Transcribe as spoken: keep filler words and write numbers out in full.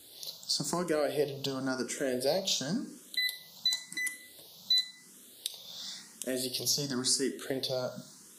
So if I go ahead and do another transaction, as you can see, the receipt printer